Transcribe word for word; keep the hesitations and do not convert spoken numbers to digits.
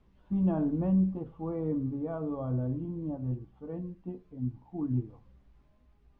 Finalmente fue enviado a la línea del frente en julio.